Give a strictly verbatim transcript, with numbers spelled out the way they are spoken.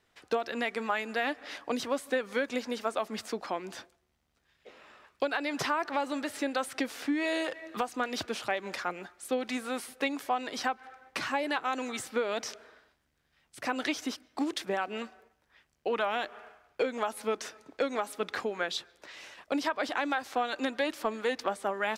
dort in der Gemeinde und ich wusste wirklich nicht, was auf mich zukommt. Und an dem Tag war so ein bisschen das Gefühl, was man nicht beschreiben kann. So dieses Ding von, ich habe keine Ahnung, wie es wird. Es kann richtig gut werden oder irgendwas wird, irgendwas wird komisch. Und ich habe euch einmal vor, ein Bild vom Wildwasser-Raft